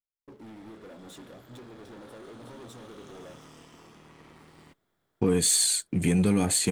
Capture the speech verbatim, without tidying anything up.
Pues viéndolo así